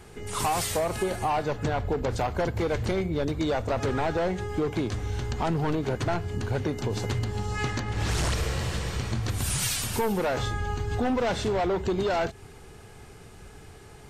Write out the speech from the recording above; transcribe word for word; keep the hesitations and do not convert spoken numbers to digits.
खास तौर पे आज अपने आप को बचा करके रखें, यानी कि यात्रा पे ना जाएं, क्योंकि अनहोनी घटना घटित हो सकती है। कुंभ राशि, कुंभ राशि वालों के लिए आज